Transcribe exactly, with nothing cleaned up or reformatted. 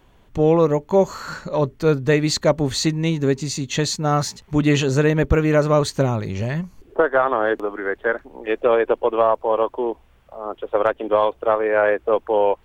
pol rokoch od Davis Cupu v Sydney dvetisícšestnásť budeš zrejme prvý raz v Austrálii, že? Tak áno, je to dobrý večer. Je to, je to po dva a pol roku, čo sa vrátim do Austrálie a je to po